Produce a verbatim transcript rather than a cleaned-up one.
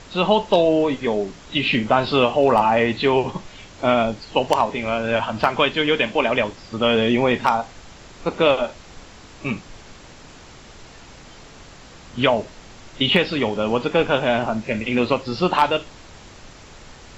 之后都有继续，但是后来就呃说不好听了，很惭愧，就有点不了了之的，因为他这个嗯有，的确是有的，我这个可能很肯定的说，只是他的